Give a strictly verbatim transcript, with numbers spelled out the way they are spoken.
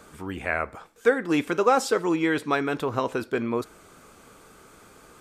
rehab. Thirdly, for the last several years, my mental health has been most